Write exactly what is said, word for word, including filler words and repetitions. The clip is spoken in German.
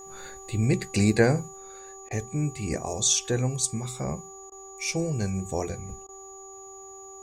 Die Mitglieder hätten die Ausstellungsmacher schonen wollen.